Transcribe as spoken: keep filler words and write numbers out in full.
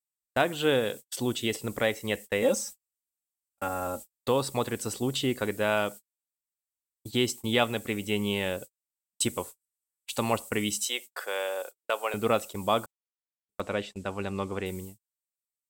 Также в случае, если на проекте нет ТС, то смотрятся случаи, когда есть неявное приведение типов, что может привести к довольно дурацким багам, потрачено довольно много времени.